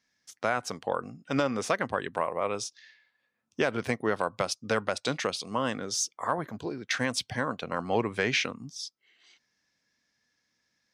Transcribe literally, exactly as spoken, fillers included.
That's important. And then the second part you brought about is, yeah, to think we have our best, their best interest in mind is, are we completely transparent in our motivations?